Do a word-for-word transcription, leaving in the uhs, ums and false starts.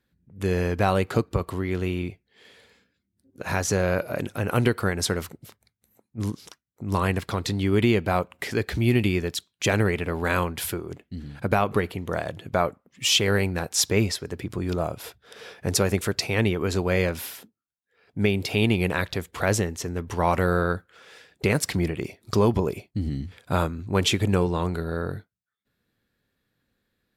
the ballet cookbook really has a an, an undercurrent, a sort of line of continuity about the community that's generated around food, mm-hmm. about breaking bread, about sharing that space with the people you love. And so I think for Tanny, it was a way of maintaining an active presence in the broader dance community globally, mm-hmm. um, when she could no longer